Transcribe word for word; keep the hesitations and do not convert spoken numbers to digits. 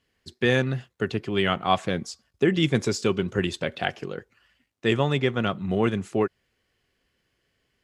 been, particularly on offense, their defense has still been pretty spectacular. They've only given up more than four